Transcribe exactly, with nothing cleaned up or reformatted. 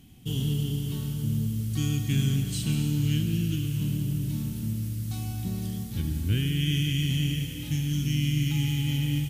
against a window and make believe